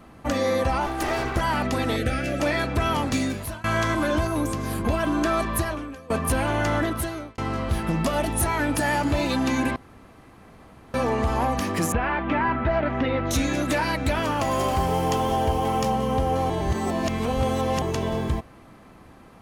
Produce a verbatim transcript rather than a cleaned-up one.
Cause I got better things you got gone.